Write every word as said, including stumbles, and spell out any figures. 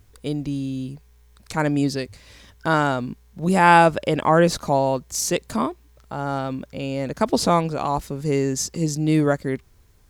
indie kind of music. Um, we have an artist called Sitcom, um, and a couple songs off of his his new record